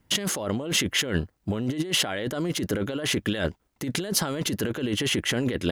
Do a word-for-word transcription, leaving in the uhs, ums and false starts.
अशें फॉर्मल शिक्षण म्हणजे जे शाळेंत आमी चित्रकला शिकल्यात तितलेंच हांवें चित्रकलेचें शिक्षण घेतलें